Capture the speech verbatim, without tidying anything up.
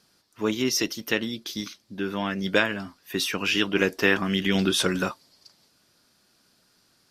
Voyez cette Italie qui, devant Annibal, fait surgir de la terre un million de soldats.